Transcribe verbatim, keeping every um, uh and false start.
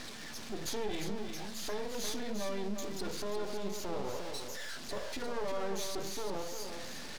The dream famously named the third and fourth, popularized the fourth